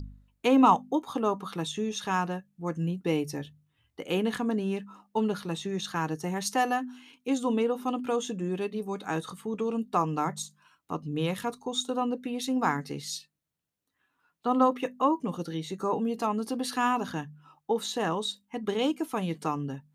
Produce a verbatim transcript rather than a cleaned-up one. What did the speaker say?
Eenmaal opgelopen glazuurschade wordt niet beter. De enige manier om de glazuurschade te herstellen is door middel van een procedure die wordt uitgevoerd door een tandarts, wat meer gaat kosten dan de piercing waard is. Dan loop je ook nog het risico om je tanden te beschadigen of zelfs het breken van je tanden,